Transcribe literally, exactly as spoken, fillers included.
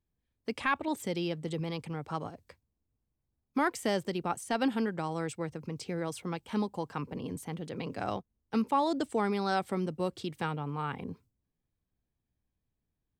the capital city of the Dominican Republic. Mark says that he bought seven hundred dollars worth of materials from a chemical company in Santo Domingo and followed the formula from the book he'd found online.